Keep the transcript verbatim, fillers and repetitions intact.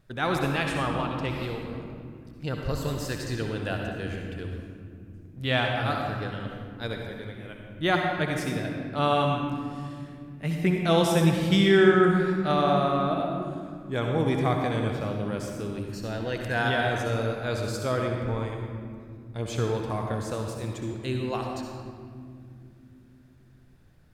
That was the next one I wanted to take the over. Yeah, plus one sixty to win that division, too. Yeah. I think they're gonna, I think they're going to get it. Yeah, I can see that. Um, anything else in here? Uh, yeah, and we'll be talking N F L the rest of the week, so I like that yeah. as a as a starting point. I'm sure we'll talk ourselves into a lot.